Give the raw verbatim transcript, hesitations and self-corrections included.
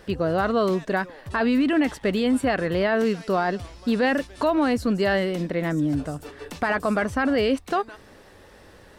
Pico Eduardo Dutra a vivir una experiencia de realidad virtual y ver cómo es un día de entrenamiento. Para conversar de esto,